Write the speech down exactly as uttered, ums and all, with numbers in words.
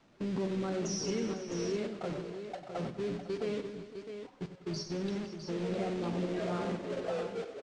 ingoma zivuye avugire ikuzimu za nyiramahumane